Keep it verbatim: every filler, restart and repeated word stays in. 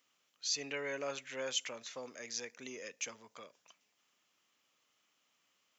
Cinderella's dress transformed exactly at twelve o'clock